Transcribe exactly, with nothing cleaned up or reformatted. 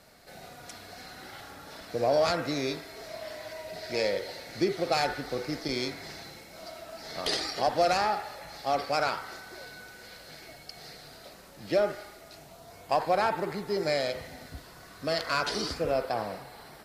तो भगवान जी ये द्वि प्रकार की प्रकृति, अपरा और परा। जब अपरा प्रकृति में मैं आकृष्ट रहता हूँ